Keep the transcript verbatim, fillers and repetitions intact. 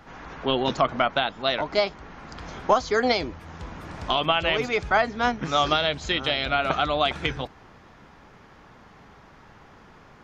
We'll, we'll talk about that later. Okay. What's your name? Oh, my name. Can we be friends, man? No, my name's C J, and I don't, I don't like people.